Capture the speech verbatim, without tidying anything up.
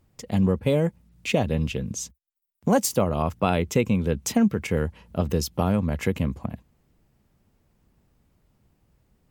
and repair jet engines. Let's start off by taking the temperature of this biometric implant.